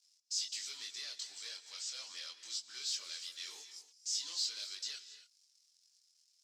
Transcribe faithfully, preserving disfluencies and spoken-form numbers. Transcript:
Si tu veux m'aider à trouver un coiffeur, mets un pouce bleu sur la vidéo, sinon cela veut dire